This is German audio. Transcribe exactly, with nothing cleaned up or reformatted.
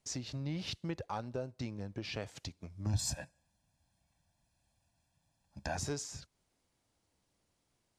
sich nicht mit anderen Dingen beschäftigen müssen. Und das ist